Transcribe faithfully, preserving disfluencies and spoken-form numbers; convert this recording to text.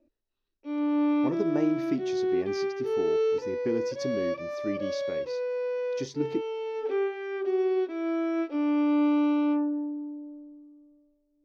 One of the main features of the N sixty-four was the ability to move in three D space. Just look at